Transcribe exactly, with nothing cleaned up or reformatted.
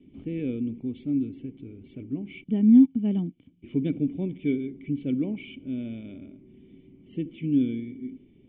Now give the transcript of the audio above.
Euh, donc au sein de cette euh, salle blanche. Damien Valente. Il faut bien comprendre que, qu'une salle blanche, euh, c'est une,